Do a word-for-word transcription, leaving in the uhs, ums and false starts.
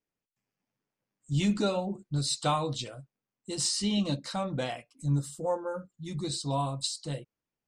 Yugo nostalgia is seeing a comeback in the former Yugoslav state.